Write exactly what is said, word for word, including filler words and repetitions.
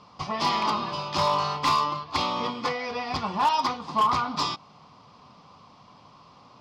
Playing in bed and having fun.